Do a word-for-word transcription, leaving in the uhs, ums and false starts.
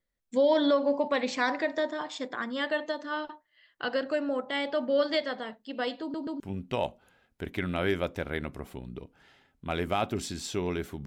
वो लोगों को परेशान करता था, शैतानियां करता था। अगर कोई मोटा है तो बोल देता था कि भाई तू। Puntò perché non aveva terreno profondo, ma levatosi il sole fu